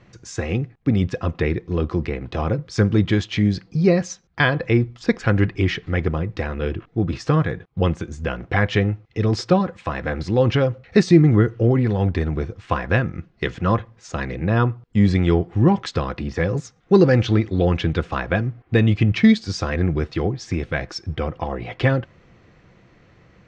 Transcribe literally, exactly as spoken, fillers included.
saying we need to update local game data, simply just choose yes, and a six hundred-ish megabyte download will be started. Once it's done patching, it'll start FiveM's launcher, assuming we're already logged in with FiveM. If not, sign in now. Using your Rockstar details will eventually launch into FiveM. Then you can choose to sign in with your C F X dot R E account.